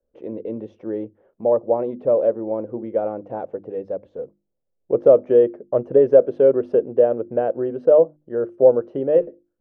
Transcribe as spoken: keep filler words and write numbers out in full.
in the industry. Mark, why don't you tell everyone who we got on tap for today's episode? What's up, Jake? On today's episode, we're sitting down with Matt Revesel, your former teammate.